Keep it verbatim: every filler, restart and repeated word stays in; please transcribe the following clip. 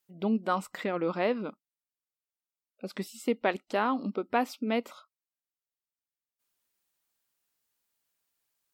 donc d'inscrire le rêve. Parce que si c'est pas le cas, on peut pas se mettre